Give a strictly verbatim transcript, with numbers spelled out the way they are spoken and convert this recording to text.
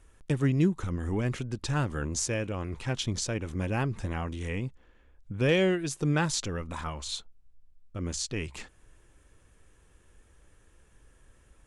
Every newcomer who entered the tavern said on catching sight of Madame Thénardier, "There is the master of the house." A mistake.